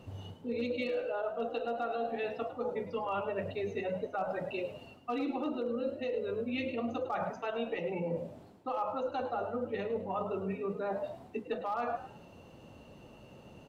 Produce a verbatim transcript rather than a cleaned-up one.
तो ये कि बस अल्लाह ताला जो है सबको हिफ्ज़ व मान में रखे, सेहत के साथ रखे। और ये बहुत ज़रूरत है ज़रूरी है कि हम सब पाकिस्तानी पहने हैं, तो आपस का ताल्लुक जो है वो बहुत ज़रूरी होता है। इत्तेफाक